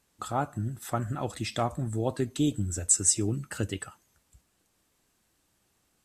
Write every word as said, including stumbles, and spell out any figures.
Demokraten fanden auch die starken Worte gegen Sezession Kritiker.